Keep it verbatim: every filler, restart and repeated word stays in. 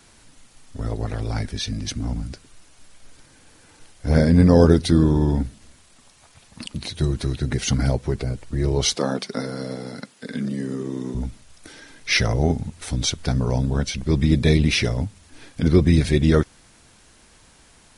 well, what our life is in this moment. Uh, and in order to, to to to give some help with that, we will start uh, a new show from September onwards. It will be a daily show, and it will be a video.